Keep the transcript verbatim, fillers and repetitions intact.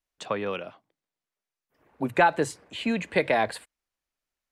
Toyota. We've got this huge pickaxe